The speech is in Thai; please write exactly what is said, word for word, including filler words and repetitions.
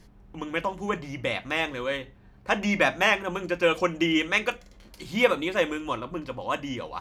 มึงไม่ต้องพูดว่าดีแบบแม่งเลยเว้ยถ้าดีแบบแม่งนะมึงจะเจอคนดีแม่งก็เฮี้ยแบบนี้ใส่มึงหมดแล้วมึงจะบอกว่าดีเหรอวะ